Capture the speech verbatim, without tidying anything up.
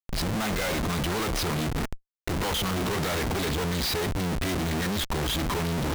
magari con agevolazioni che possono ricordare quelle già messe in piedi negli anni scorsi con